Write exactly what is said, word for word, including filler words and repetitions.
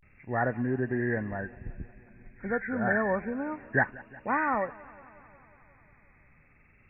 a lot of nudity and like. Is that true, uh, male or female? Yeah. Wow.